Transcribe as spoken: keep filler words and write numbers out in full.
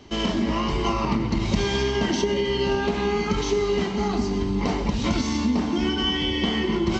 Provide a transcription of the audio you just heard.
Пошли нас!